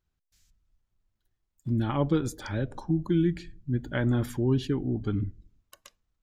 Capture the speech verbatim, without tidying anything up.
Die Narbe ist halbkugelig mit einer Furche oben.